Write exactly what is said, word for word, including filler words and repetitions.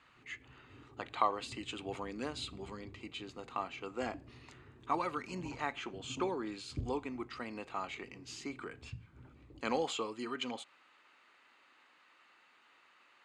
Like Taurus teaches Wolverine this, Wolverine teaches Natasha that. However, in the actual stories, Logan would train Natasha in secret. And also, the original